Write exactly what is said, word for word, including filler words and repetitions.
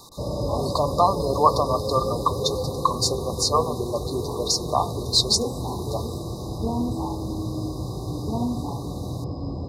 Le campagne ruotano attorno ai concetti di conservazione della biodiversità e di sostenibilità.